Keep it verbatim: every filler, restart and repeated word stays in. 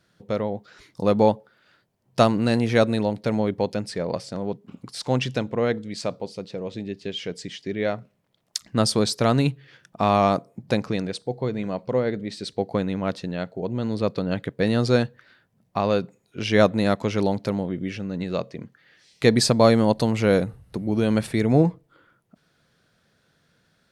developerov, lebo tam není žiadny long-termový potenciál vlastne, lebo skončí ten projekt, vy sa v podstate rozídete všetci štyria na svoje strany a ten klient je spokojný, má projekt, vy ste spokojní, máte nejakú odmenu za to, nejaké peniaze, ale žiadny akože long-termový vision není za tým. Keby sa bavíme o tom, že tu budujeme firmu